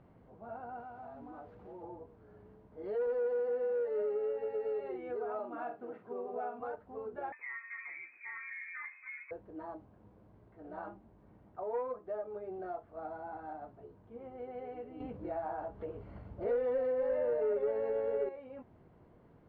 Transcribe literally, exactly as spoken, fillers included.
В Москву, эй, в матушку, в матку, да. К нам, к нам, ох, да мы на фабрике, ребята, эй.